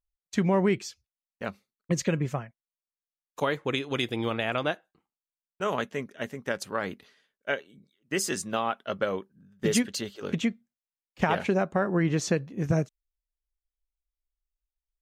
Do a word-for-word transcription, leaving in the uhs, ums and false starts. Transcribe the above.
two more weeks. Yeah, it's going to be fine. Corey, what do you what do you think? You want to add on that? No, I think I think that's right. Uh, this is not about this did you, particular. Did you capture yeah. that part where you just said that's